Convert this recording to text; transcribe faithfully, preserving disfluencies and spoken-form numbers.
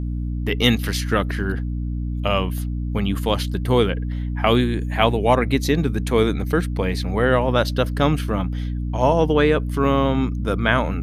the infrastructure of when you flush the toilet, how you, how the water gets into the toilet in the first place, and where all that stuff comes from, all the way up from the mountains